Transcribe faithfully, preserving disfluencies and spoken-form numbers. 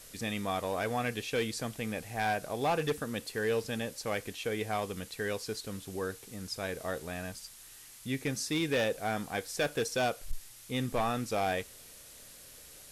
use any model. I wanted to show you something that had a lot of different materials in it so I could show you how the material systems work inside Artlantis. You can see that um, I've set this up in Bonsai